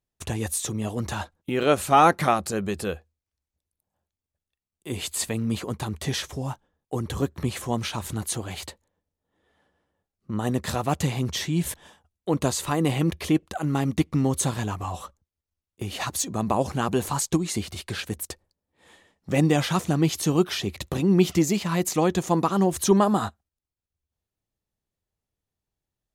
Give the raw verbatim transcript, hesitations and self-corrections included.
er jetzt zu mir runter. Ihre Fahrkarte, bitte. Ich zwäng mich unterm Tisch vor und rück mich vorm Schaffner zurecht. Meine Krawatte hängt schief und das feine Hemd klebt an meinem dicken Mozzarella-Bauch. Ich hab's überm Bauchnabel fast durchsichtig geschwitzt. Wenn der Schaffner mich zurückschickt, bringen mich die Sicherheitsleute vom Bahnhof zu Mama.